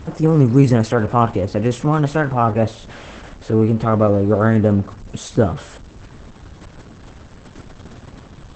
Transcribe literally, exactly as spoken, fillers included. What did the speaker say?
That's the only reason I started a podcast. I just wanted to start a podcast so we can talk about like random stuff.